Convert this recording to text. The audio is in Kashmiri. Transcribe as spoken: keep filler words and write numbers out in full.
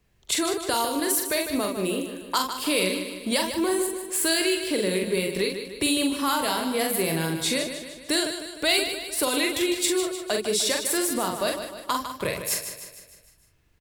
چھُ تعاونس پٮ۪ٹھ مبنی اکھ کھیل یتھ منٛز سٲری کھلٲڑۍ بیترِ ٹیٖم ہاران یا زینان چھِ تہٕ پیگ سولیٹری چھُ أکِس شخصَس باپتھ اکھ پرٛٮ۪ژ۔